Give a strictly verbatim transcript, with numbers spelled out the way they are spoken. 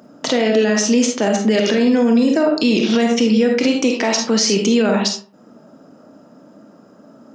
entre las listas del Reino Unido y recibió críticas positivas.